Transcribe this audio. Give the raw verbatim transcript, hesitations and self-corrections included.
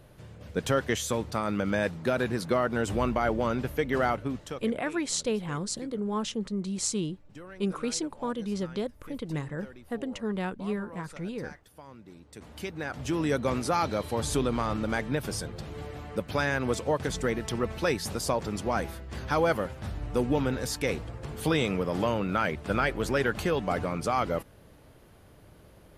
The Turkish Sultan Mehmed gutted his gardeners one by one to figure out who took... In every state house and in Washington, D C, increasing quantities of dead printed matter have been turned out year after year. ...to kidnap Julia Gonzaga for Suleiman the Magnificent. The plan was orchestrated to replace the Sultan's wife. However, the woman escaped, fleeing with a lone knight. The knight was later killed by Gonzaga.